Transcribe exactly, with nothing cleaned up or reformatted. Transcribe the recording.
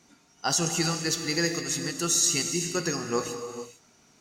ha surgido un despliegue de conocimientos científico-tecnológico.